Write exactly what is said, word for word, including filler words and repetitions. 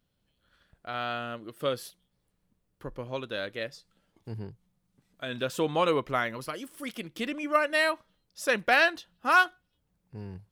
Um, first proper holiday, I guess. Mm-hmm. And I saw Mono were playing. I was like, you freaking kidding me right now? Same band? Huh? Mm.